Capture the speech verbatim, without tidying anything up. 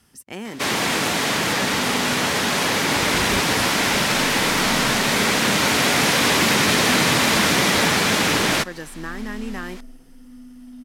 and for just nine ninety-nine.